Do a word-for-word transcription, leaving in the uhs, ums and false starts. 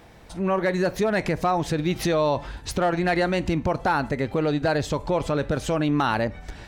Un'organizzazione che fa un servizio straordinariamente importante, che è quello di dare soccorso alle persone in mare.